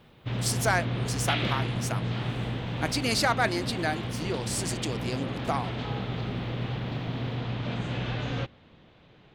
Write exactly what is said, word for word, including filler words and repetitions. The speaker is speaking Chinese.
是在五十三趴以上。那今年下半年竟然只有四十九点五到